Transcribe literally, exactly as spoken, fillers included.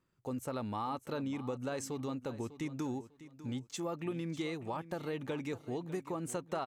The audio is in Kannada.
ಒಂದ್ಸಲ ಮಾತ್ರ ನೀರ್ ಬದ್ಲಾಯಿಸೋದು ಅಂತ ಗೊತ್ತಿದ್ದು ನಿಜವಾಗ್ಲೂ ನಿಮ್ಗೆ ವಾಟರ್ ರೈಡ್ಗಳಿಗೆ ಹೋಗ್ಬೇಕು ಅನ್ಸತ್ತಾ?